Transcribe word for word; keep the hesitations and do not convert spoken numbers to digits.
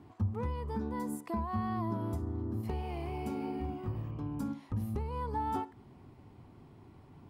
breathe in the sky, feel, feel like